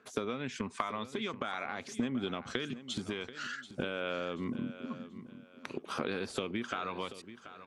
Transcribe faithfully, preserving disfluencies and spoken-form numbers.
زدنشون فرانسه یا برعکس نمیدونم، خیلی چیز حسابی قراقاتی